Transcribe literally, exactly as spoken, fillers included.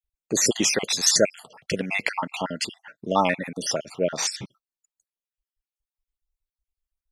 The city stretches south to the Macon County line in the southwest.